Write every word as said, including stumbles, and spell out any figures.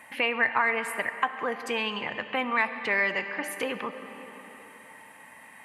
favorite artists that are uplifting, you know, the Ben Rector, the Chris Stapleton.